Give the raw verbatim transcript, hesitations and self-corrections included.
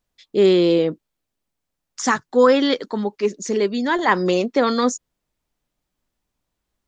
eh, sacó el, como que se le vino a la mente o no